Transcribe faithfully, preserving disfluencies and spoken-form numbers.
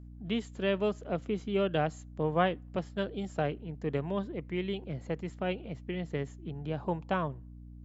These travels aficionados provide personal insight into the most appealing and satisfying experiences in their hometown.